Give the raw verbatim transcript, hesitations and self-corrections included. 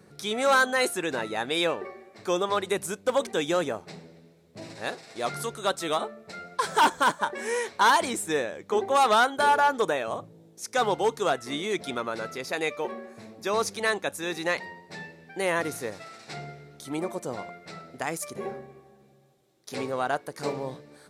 君を案内するのはやめよう。この森でずっと僕といようよ。え？約束が違う？アリス、ここはワンダーランドだよ。しかも僕は自由気ままなチェシャ猫。常識なんか通じない。ねえアリス、君のこと大好きだよ。君の笑った顔も